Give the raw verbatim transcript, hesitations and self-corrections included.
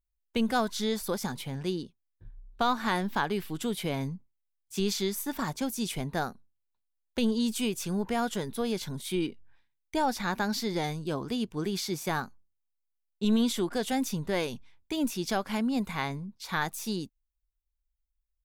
并告知所享权利，包含法律扶助权、即时司法救济权等，并依据勤务标准作业程序调查当事人有利不利事项。移民署各专勤队定期召开面谈、查气